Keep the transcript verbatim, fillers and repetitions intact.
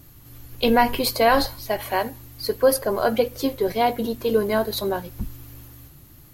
Emma Küsters, sa femme, se pose comme objectif de réhabiliter l'honneur de son mari.